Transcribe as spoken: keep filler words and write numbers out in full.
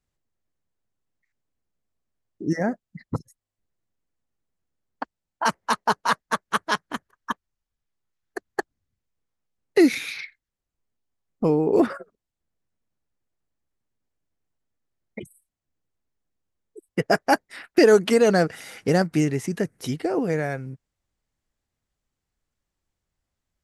¿Ya? Oh, ¿pero qué eran? ¿Eran piedrecitas chicas o eran...?